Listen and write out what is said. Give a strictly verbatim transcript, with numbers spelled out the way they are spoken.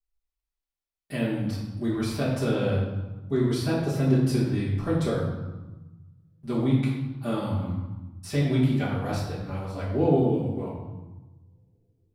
and we were set to we were set to send it to the printer the week, um, same week he got arrested, and I was like, "Whoa, whoa, whoa, whoa."